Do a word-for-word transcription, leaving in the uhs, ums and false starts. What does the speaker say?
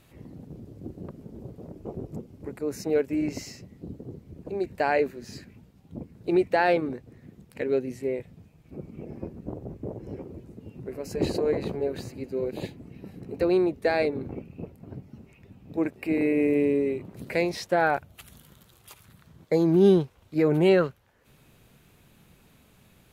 Porque o Senhor diz, imitai-vos, imitai-me, quero eu dizer. Porque vocês sois meus seguidores. Então imitai-me. Porque quem está em mim e eu nele,